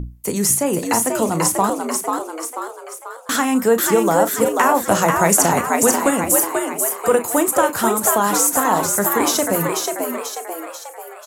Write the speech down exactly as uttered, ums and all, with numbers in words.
that you save ethical and responsible high-end goods you'll love without the high price tag with Quince. Go to quince dot com slash style for free shipping.